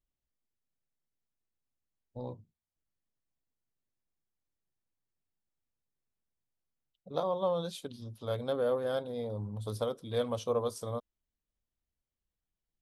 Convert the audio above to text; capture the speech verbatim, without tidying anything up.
مم. لا والله ماليش في ال- في الأجنبي أوي، يعني المسلسلات اللي هي المشهورة بس اللي أنا